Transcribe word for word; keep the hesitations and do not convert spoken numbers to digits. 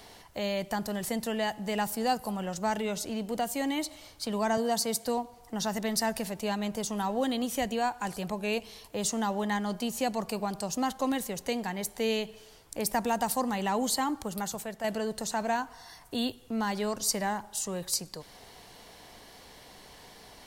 eh, tanto en el centro de la ciudad como en los barrios y diputaciones. Sin lugar a dudas, esto nos hace pensar que efectivamente es una buena iniciativa, al tiempo que es una buena noticia, porque cuantos más comercios tengan este, esta plataforma y la usan, pues más oferta de productos habrá y mayor será su éxito.